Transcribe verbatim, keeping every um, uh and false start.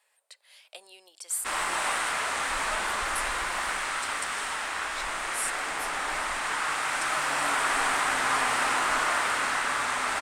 and you need to see